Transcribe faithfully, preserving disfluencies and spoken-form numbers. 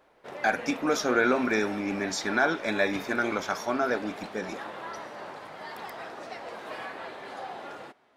Artículo sobre el hombre unidimensional en la edición anglosajona de Wikipedia.